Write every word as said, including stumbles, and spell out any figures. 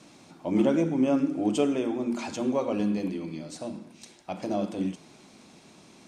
엄밀하게 보면 오 절 내용은 가정과 관련된 내용이어서 앞에 나왔던